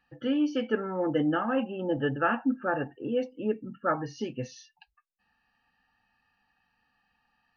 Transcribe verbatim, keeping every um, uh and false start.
Tiisdeitemoarn-de-nei giene de doarren foar it earst iepen foar besikers.